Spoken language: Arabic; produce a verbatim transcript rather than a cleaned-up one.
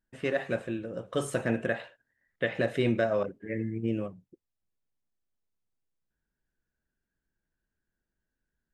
في رحلة في القصة، كانت رحلة. رحلة فين بقى، ولا أيام مين ولا؟